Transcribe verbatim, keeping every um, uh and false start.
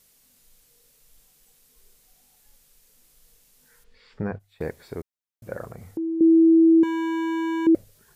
Snap check, so darling.